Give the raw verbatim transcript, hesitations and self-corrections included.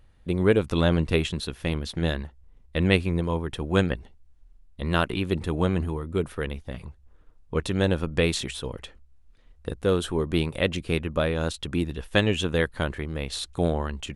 getting rid of the lamentations of famous men and making them over to women, and not even to women who are good for anything, or to men of a baser sort, that those who are being educated by us to be the defenders of their country may scorn to